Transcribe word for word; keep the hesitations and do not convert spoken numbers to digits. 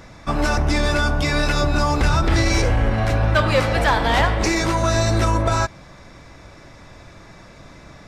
너무 예쁘지 않아요?